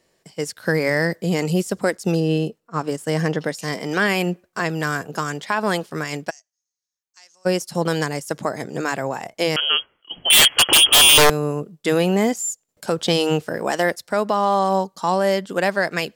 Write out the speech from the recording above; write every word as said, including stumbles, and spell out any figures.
his career, and he supports me obviously one hundred percent in mine. I'm not gone traveling for mine, but I've always told him that I support him no matter what. And doing this, coaching for whether it's pro ball, college, whatever it might